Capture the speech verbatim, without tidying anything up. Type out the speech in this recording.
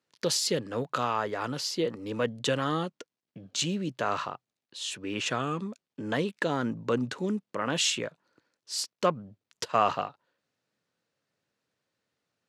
तस्य नौकायानस्य निमज्जनात् जीविताः स्वेषां नैकान् बन्धून् प्रणश्य स्तब्धाः।